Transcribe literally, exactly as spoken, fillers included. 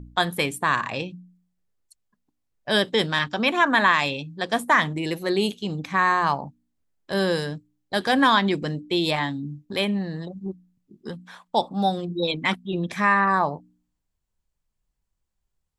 ตอนสายๆเออตื่นมาก็ไม่ทำอะไรแล้วก็สั่ง Delivery กินข้าวเออแล้วก็นอนอยู่บนเตียงเล่นเล่นมือถือหกโมงเย็นอ่ะกินข้าว